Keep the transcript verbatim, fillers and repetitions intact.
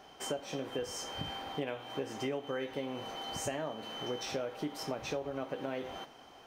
exception of this, you know, this deal-breaking sound, which uh, keeps my children up at night.